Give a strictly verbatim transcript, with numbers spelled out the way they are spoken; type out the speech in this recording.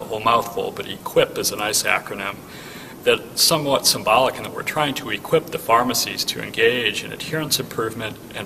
a whole mouthful, but EQUIP is a nice acronym that's somewhat symbolic in that we're trying to equip the pharmacies to engage in adherence improvement and